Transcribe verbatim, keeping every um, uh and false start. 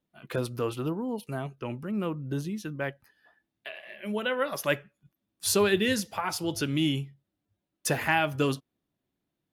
because those are the rules now. Don't bring no diseases back and whatever else. Like, so it is possible to me to have those